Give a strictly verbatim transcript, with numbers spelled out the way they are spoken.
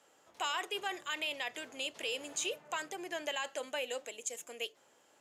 పార్థివన్ అనే నటుడిని ప్రేమించి పంతొమ్మిది వందల తొంభైలో పెళ్లి చేసుకుంది.